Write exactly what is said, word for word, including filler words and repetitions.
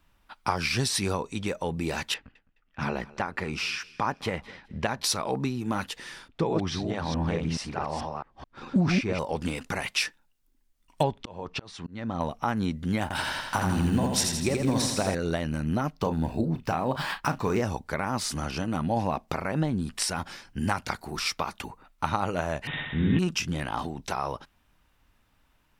a že si ho ide objať. Ale takej špate dať sa objímať, to už z neho nevysítalo. Ušiel od nej preč. Od toho času nemal ani dňa, ani noc jednostaj, len na tom hútal, ako jeho krásna žena mohla premeniť sa na takú špatu. Ale nič nenahútal.